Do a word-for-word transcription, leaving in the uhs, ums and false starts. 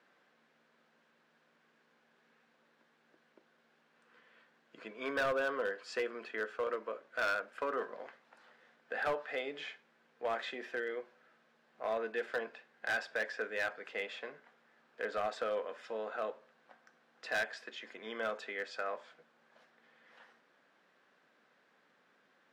You can email them or save them to your photo book, uh, photo roll. The help page walks you through all the different aspects of the application. There's also a full help text that you can email to yourself.